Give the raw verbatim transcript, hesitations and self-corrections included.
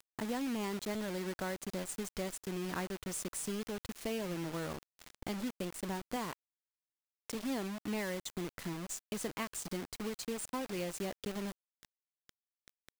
A young man generally regards it as his destiny either to succeed or to fail in the world, and he thinks about that. To him, marriage, when it comes, is an accident to which he has hardly as yet given a